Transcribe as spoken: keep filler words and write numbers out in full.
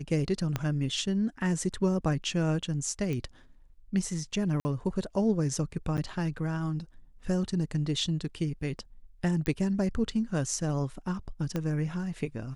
Guided on her mission, as it were by church and state, Missus General, who had always occupied high ground, felt in a condition to keep it, and began by putting herself up at a very high figure.